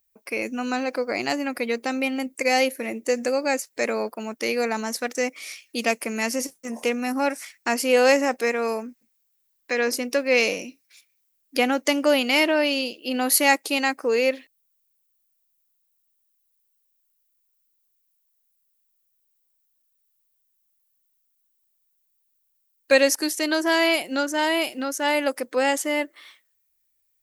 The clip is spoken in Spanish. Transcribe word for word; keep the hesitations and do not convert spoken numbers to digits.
que es nomás la cocaína, sino que yo también le entré a diferentes drogas, pero como te digo, la más fuerte y la que me hace sentir mejor ha sido esa, pero, pero siento que ya no tengo dinero y, y no sé a quién acudir. Pero es que usted no sabe, no sabe, no sabe lo que puede hacer